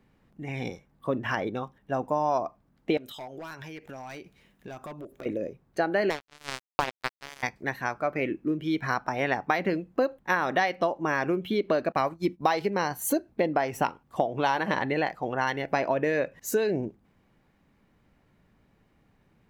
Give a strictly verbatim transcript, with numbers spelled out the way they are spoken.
แน่คนไทยเนาะเราก็เตรียมท้องว่างให้เรียบร้อยแล้วก็บุกไปเลยจำได้เลยนะครับก็เป็นรุ่นพี่พาไปนั่นแหละไปถึงปุ๊บอ้าวได้โต๊ะมารุ่นพี่เปิดกระเป๋าหยิบใบขึ้นมาซึบเป็นใบสั่งของร้านอาหารนี่แหละของร้านเนี้ยไปออเดอร์ซึ่ง